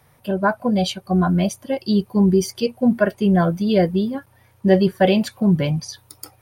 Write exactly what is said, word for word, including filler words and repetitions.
que el va conèixer com a mestre i hi convisqué compartint el dia a dia de diferents convents.